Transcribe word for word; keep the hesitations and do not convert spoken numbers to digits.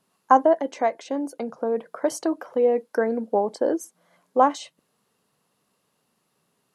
Other attractions include crystal clear green waters, lush